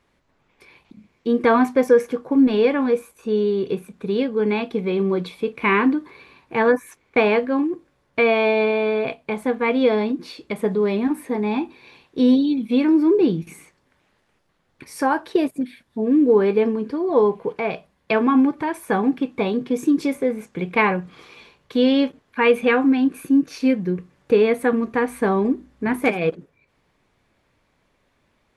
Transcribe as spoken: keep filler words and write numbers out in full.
Então, as pessoas que comeram esse, esse trigo, né, que veio modificado, elas pegam é, essa variante, essa doença, né, e viram zumbis. Só que esse fungo, ele é muito louco. É, é uma mutação que tem, que os cientistas explicaram, que faz realmente sentido ter essa mutação na série.